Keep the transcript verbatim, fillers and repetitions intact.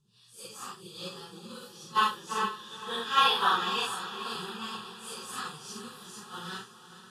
sẽ giảm tỷ lệ là bốn mươi ba phần trăm. Đợt hai vào ngày hai mươi sáu tháng bảy năm nay sẽ giảm chín mươi phần trăm còn lại.